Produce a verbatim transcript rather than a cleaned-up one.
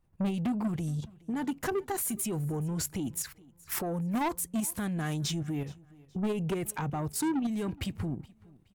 Maiduguri na the capital city of Borno State for northeastern Nigeria wey get about two million people.